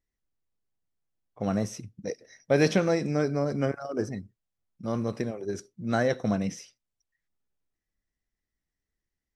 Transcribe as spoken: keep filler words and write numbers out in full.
Comaneci. De, pues de hecho no hay, no, no, no hay una doble C. No, no tiene doble C. Es Nadia Comaneci.